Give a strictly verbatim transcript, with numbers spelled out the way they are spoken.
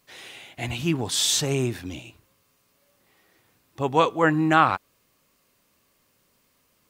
and he will save me. But what we're not